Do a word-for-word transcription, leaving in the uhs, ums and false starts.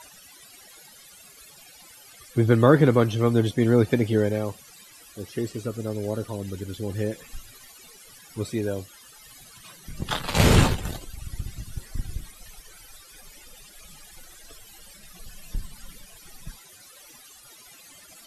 We've been marking a bunch of them, they're just being really finicky right now. They'll chase us up and down the water column, but they just won't hit. We'll see though.